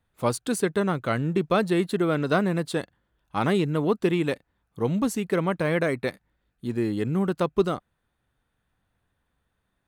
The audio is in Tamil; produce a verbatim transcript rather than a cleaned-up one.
ஃபர்ஸ்ட் செட்ட நான் கண்டிப்பா ஜெயிச்சிடுவேன்னு தான் நனைச்சேன், ஆனா என்னவோ தெரியல, ரொம்ப சீக்கிரமா டயர்ட் ஆயிட்டேன். இது என்னோட தப்பு தான்.